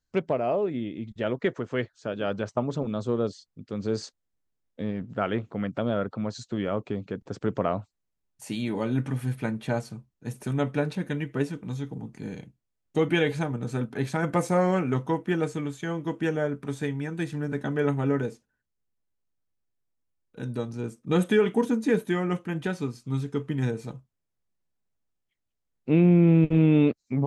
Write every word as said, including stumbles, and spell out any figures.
preparado y, y ya lo que fue fue, o sea, ya, ya estamos a unas horas, entonces, eh, dale, coméntame a ver cómo has estudiado, qué, qué te has preparado. Sí, igual el profe es planchazo. Este, una plancha que en mi país se conoce como que copia el examen. O sea, el examen pasado lo copia la solución, copia la- el procedimiento y simplemente cambia los valores. Entonces, no estudio el curso en sí, estudio los planchazos. No sé qué opinas de eso. Mm,